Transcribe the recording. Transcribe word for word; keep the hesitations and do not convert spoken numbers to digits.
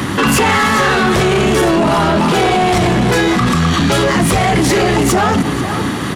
Tell me to walk in. I said, should I talk?